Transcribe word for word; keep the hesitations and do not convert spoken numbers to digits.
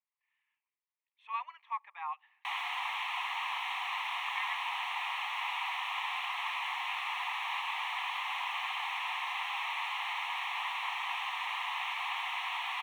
So I want to talk about